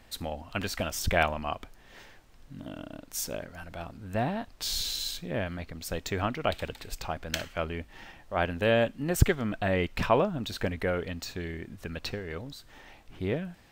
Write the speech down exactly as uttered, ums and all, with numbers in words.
small. I'm just going to scale them up. Uh, let's say around about that. Yeah, make them say two hundred. I could just type in that value right in there. And let's give them a color. I'm just going to go into the materials here